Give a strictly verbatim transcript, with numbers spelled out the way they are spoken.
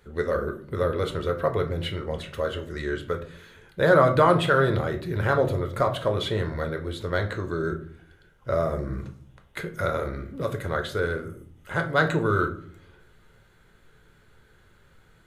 with our with our listeners. I probably mentioned it once or twice over the years, but they had a Don Cherry night in Hamilton at Copps Coliseum when it was the Vancouver, um, um, not the Canucks, the ha- Vancouver